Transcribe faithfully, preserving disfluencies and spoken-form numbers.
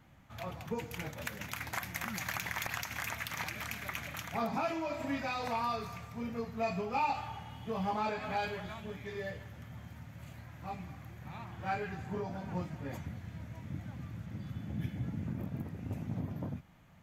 और बुक में पढ़े और हर वो सुविधा वहां स्कूल में उपलब्ध होगा जो हमारे प्राइवेट स्कूल के लिए हम प्राइवेट स्कूलों को खोजते हैं।